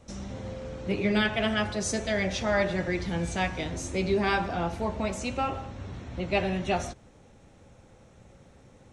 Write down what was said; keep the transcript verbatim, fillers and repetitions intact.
that you're not gonna have to sit there and charge every ten seconds. They do have a four point seatbelt. They've got an adjustable.